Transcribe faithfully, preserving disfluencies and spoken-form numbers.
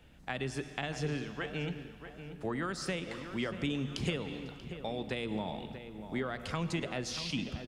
As it is written, for your sake we are being killed all day long. We are accounted as sheep.